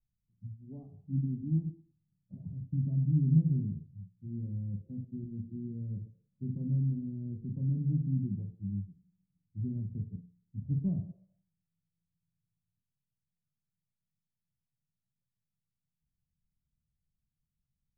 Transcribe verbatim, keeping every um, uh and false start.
voit tous les jours tout habillé est mauvais. Et euh, je pense que c'est, euh, c'est, quand même, euh, c'est quand même beaucoup de boire tous les jours. J'ai l'impression. Tu ne trouves pas?